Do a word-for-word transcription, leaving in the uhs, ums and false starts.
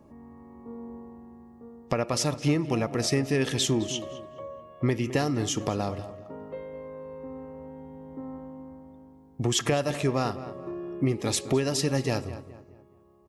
para pasar tiempo en la presencia de Jesús, meditando en su palabra. Buscad a Jehová mientras pueda ser hallado.